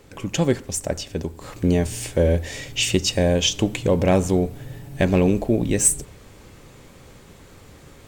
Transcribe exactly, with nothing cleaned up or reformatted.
kluczowych postaci według mnie w świecie sztuki, obrazu, malunku jest